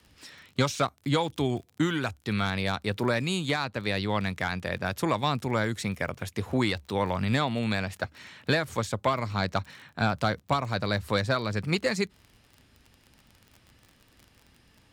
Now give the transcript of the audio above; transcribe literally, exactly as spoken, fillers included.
jossa joutuu yllättymään ja, ja tulee niin jäätäviä juonenkäänteitä, että sulla vaan tulee yksinkertaisesti huijattu olo, niin ne on mun mielestä leffoissa parhaita, ää, tai parhaita leffoja sellaiset. Miten sitten